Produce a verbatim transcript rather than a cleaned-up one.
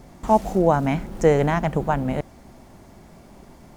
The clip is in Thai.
ครอบครัวไหมเจอหน้ากันทุกวันไหม